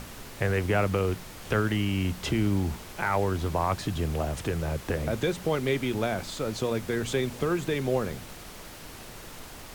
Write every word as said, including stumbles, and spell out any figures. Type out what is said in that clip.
and they've got about thirty-two hours of oxygen left in that thing. At this point, maybe less. So, so like they're saying Thursday morning.